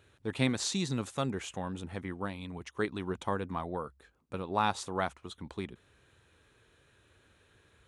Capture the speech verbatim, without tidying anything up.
There came a season of thunderstorms and heavy rain, which greatly retarded my work, but at last the raft was completed.